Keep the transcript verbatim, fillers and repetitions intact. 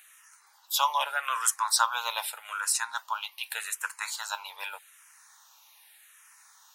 Son órganos responsables de la formulación de políticas y estrategias a nivel local.